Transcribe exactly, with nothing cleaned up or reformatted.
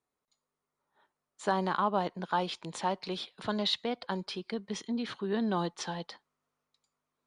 Seine Arbeiten reichten zeitlich von der Spätantike bis in die frühe Neuzeit.